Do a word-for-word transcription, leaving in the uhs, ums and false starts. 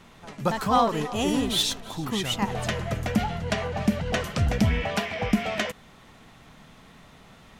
به کار عشق کوشد.